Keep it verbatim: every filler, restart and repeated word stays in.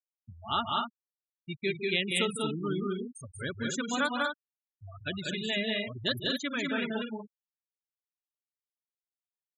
वा ticket cancel करून सगळे पैसे परत म्हाका दिशिल्लें अर्धेच पयशे मेळटले.